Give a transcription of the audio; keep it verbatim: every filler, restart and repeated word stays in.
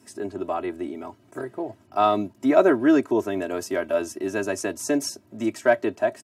into the body of the email. Very cool. Um, the other really cool thing that O C R does is, as I said, since the extracted text